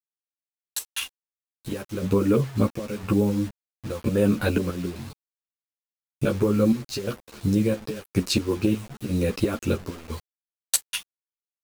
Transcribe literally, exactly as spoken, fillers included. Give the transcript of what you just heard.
Yat labolo ma pote dwong dok nen alum alum. Labolo mucek nyige tek kicibogi inget yat labolo.